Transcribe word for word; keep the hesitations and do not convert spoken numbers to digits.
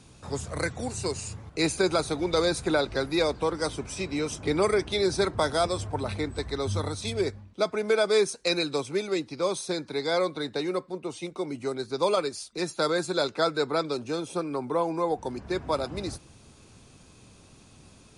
recursos. Esta es la segunda vez que la alcaldía otorga subsidios que no requieren ser pagados por la gente que los recibe. La primera vez, en el dos mil veintidós, se entregaron treinta y uno punto cinco millones de dólares. Esta vez el alcalde Brandon Johnson nombró a un nuevo comité para administrar